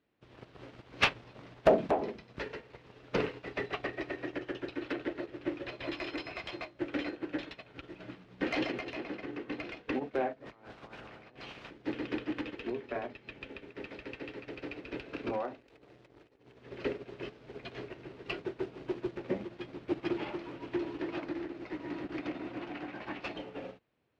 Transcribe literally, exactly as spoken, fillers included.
Move back. Move back. More.